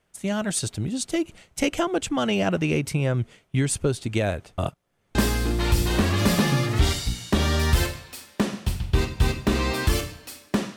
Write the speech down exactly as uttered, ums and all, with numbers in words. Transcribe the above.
It's the honor system. You just take take how much money out of the A T M you're supposed to get. Uh,